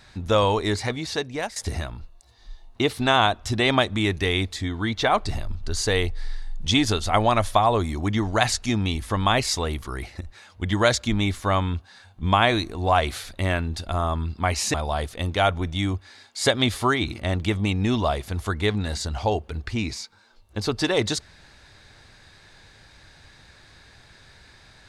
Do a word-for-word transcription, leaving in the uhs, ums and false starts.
though, is have you said yes to him? If not, today might be a day to reach out to him, to say, Jesus, I want to follow you. Would you rescue me from my slavery? Would you rescue me from my life and um, my sin, my life? And God, would you set me free and give me new life and forgiveness and hope and peace? And so today, just